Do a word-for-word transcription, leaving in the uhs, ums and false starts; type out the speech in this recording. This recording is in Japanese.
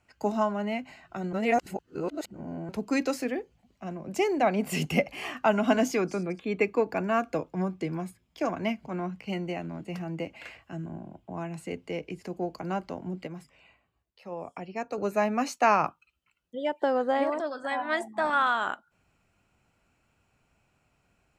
後半はね、あの得意とするあのジェンダーについてあの話をどんどん聞いていこうかなと思っています。今日はねこの辺であの前半であの終わらせていとこうかなと思ってます。今日はありがとうございました。ありがとうございました。